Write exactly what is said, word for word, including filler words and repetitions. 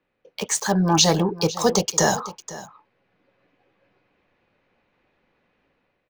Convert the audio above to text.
extrêmement jaloux et protecteur.